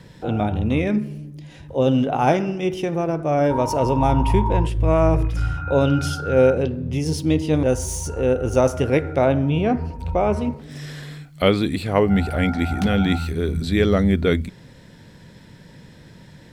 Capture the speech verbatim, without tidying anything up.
in meine Nähe. Und ein Mädchen war dabei, was also meinem Typ entsprach. Und äh, dieses Mädchen, das äh, saß direkt bei mir quasi. Also ich habe mich eigentlich innerlich äh, sehr lange dagegen